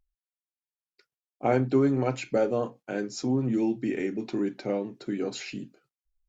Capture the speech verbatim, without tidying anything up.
I'm doing much better, and soon you'll be able to return to your sheep.